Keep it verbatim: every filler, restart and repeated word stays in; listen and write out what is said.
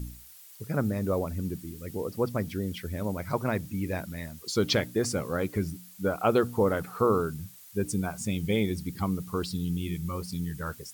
what kind of man do I want him to be? Like, what's, what's my dreams for him? I'm like, how can I be that man? So check this out, right? Because the other quote I've heard that's in that same vein is become the person you needed most in your darkest